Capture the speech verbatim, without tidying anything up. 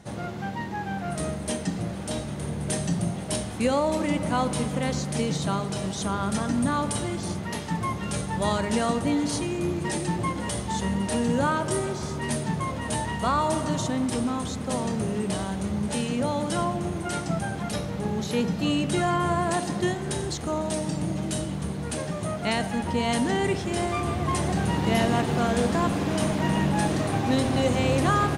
Fjórir kátir þrestir sátu saman nátvist, vor ljóðin sín sungu af list. Báðu söngum ást og unaðindi og róm, húsitt í björtum skóm. Ef þú kemur hér, þegar kvölda fer, muntu heyra